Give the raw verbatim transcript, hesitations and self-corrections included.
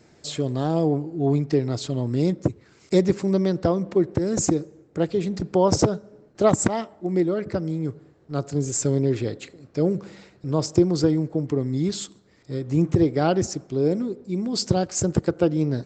nacional ou internacionalmente, é de fundamental importância para que a gente possa traçar o melhor caminho na transição energética. Então, nós temos aí um compromisso é, de entregar esse plano e mostrar que Santa Catarina